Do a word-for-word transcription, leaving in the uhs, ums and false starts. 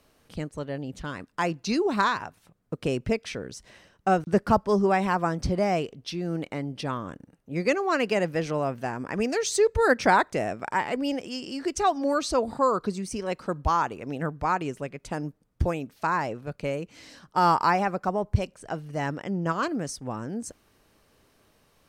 cancel at any time. I do have, okay, pictures of the couple who I have on today, June and John. You're going to want to get a visual of them. I mean, they're super attractive. I, I mean, y- you could tell more so her because you see like her body. I mean, her body is like a ten point five, okay? Uh, I have a couple pics of them, anonymous ones.